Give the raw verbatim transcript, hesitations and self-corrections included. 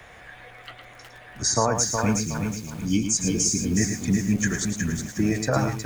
Besides painting, Yeats had a significant interest in theatre,